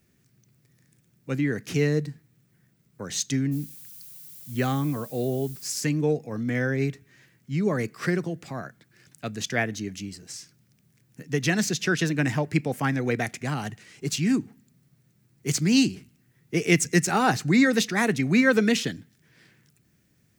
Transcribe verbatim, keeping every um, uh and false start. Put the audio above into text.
Whether you're a kid or a student, young or old, single or married, you are a critical part of the strategy of Jesus. The Genesis Church isn't going to help people find their way back to God. It's you. It's me. It's, it's us. We are the strategy. We are the mission.